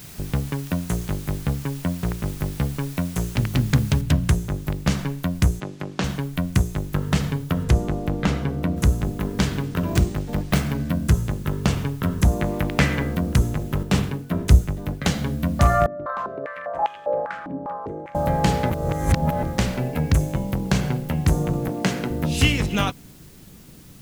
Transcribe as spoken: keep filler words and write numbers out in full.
She's not